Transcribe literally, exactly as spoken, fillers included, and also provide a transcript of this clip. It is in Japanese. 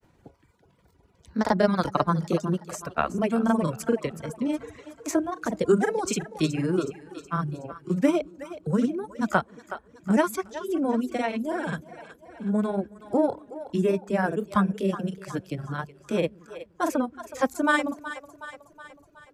まあ、食べ物とかパンケーキミックスとか、まあ、いろんなものを作ってるんですね。で、その中で、うべ餅っていう、あの、うべ、お芋なんか、紫芋みたいなものを入れてあるパンケーキミックスっていうのがあって、まあ、その、さつまいも